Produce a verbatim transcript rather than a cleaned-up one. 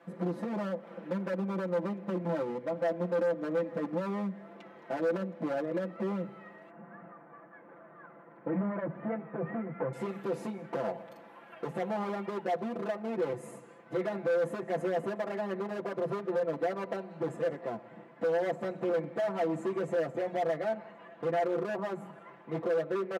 Crucero, venga número noventa y nueve, venga número noventa y nueve, adelante, adelante. El número ciento cinco, ciento cinco, estamos hablando de David Ramírez, llegando de cerca, Sebastián Barragán, el número cuatrocientos, bueno, ya no tan de cerca, pero bastante ventaja, y sigue Sebastián Barragán, Genaro Rojas, Nicolás Andrés